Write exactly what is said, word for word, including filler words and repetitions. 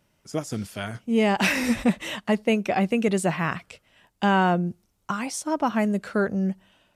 So that's unfair. Yeah, I think I think it is a hack. Um, I saw behind the curtain